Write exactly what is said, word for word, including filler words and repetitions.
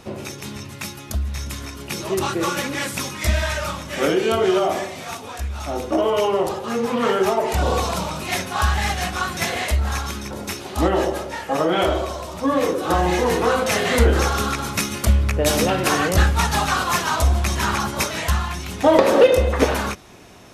Los pastores que supieron que ella veía a todos los miembros del ojo. Bueno, para ver. Te la hablan, ¿eh?